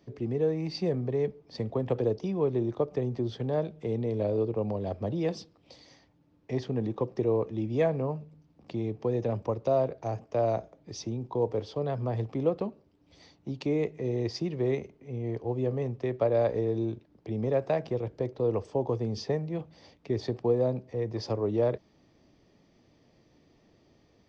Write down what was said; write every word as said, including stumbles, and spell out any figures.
El primero de diciembre se encuentra operativo el helicóptero institucional en el aeródromo Las Marías. Es un helicóptero liviano que puede transportar hasta cinco personas más el piloto y que eh, sirve eh, obviamente para el primer ataque respecto de los focos de incendios que se puedan eh, desarrollar